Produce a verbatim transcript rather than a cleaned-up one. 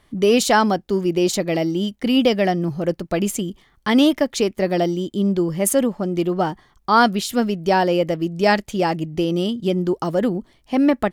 ದೇಶ ಮತ್ತು ವಿದೇಶಗಳಲ್ಲಿ ಕ್ರೀಡೆಗಳನ್ನು ಹೊರತುಪಡಿಸಿ ಅನೇಕ ಕ್ಷೇತ್ರಗಳಲ್ಲಿ ಇಂದು ಹೆಸರು ಹೊಂದಿರುವ ಆ ವಿಶ್ವವಿದ್ಯಾಲಯದ ವಿದ್ಯಾರ್ಥಿಯಾಗಿದ್ದೇನೆ ಎಂದು ಅವರು ಹೆಮ್ಮೆಪಟ್ಟರು.